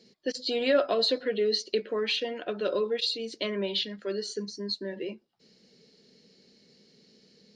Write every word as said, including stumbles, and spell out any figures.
The studio also produced a portion of the overseas animation for the "Simpsons" movie.